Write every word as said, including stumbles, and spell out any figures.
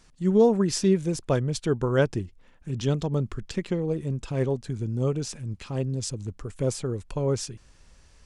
You will receive this by Mister Baretti, a gentleman particularly entitled to the notice and kindness of the professor of poesy.